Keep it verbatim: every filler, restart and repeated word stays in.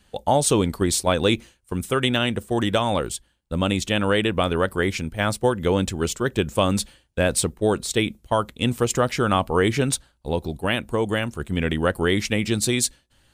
will also increase slightly from thirty-nine dollars to forty dollars. The monies generated by the Recreation Passport go into restricted funds that support state park infrastructure and operations, a local grant program for community recreation agencies,